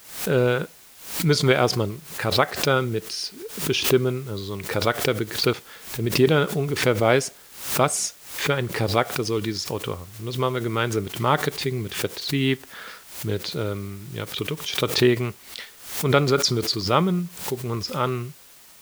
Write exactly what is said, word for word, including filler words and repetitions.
äh, müssen wir erstmal einen Charakter mit bestimmen, also so einen Charakterbegriff, damit jeder ungefähr weiß, was für einen Charakter soll dieses Auto haben. Und das machen wir gemeinsam mit Marketing, mit Vertrieb, mit ähm, ja, Produktstrategen. Und dann setzen wir zusammen, gucken uns an,